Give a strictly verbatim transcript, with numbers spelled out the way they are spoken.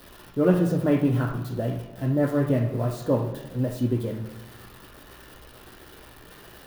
Your letters have made me happy today, and never again will I scold unless you begin.